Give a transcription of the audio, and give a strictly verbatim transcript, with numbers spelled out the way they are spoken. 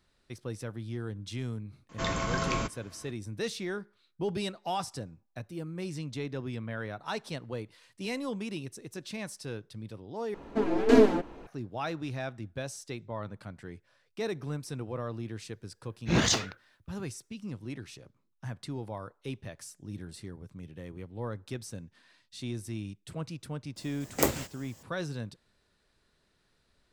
Takes place every year in June in a rotating set of cities. And this year we'll be in Austin at the amazing J W Marriott. I can't wait. The annual meeting, it's it's a chance to, to meet other lawyers, exactly why we have the best state bar in the country, get a glimpse into what our leadership is cooking up. And by the way, speaking of leadership, I have two of our Apex leaders here with me today. We have Laura Gibson. She is the twenty twenty-two twenty-three president